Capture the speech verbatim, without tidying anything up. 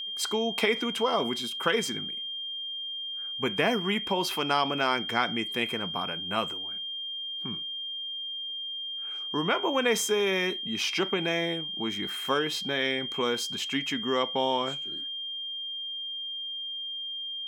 school K through twelve, which is crazy to me. But that repost phenomenon got me thinking about another one. Hmm. Remember when they said your stripper name was your first name plus the street you grew up on? Street.